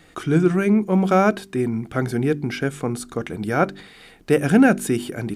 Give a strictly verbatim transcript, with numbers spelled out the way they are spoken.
Clythering um Rat, den pensionierten Chef von Scotland Yard. Der erinnert sich an die